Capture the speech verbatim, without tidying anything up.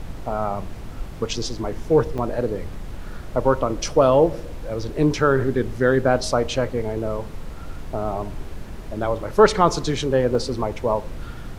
um, which this is my fourth one editing. I've worked on twelve. I was an intern who did very bad site checking, I know. Um, and that was my first Constitution Day, and this is my twelfth.